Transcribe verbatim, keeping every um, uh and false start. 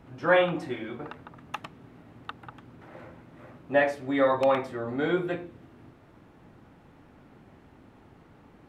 drain tube. Next, we are going to remove the